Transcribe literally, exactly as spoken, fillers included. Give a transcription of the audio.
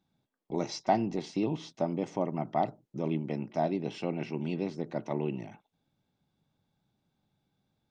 L'Estany de Sils també forma part de l'Inventari de Zones Humides de Catalunya.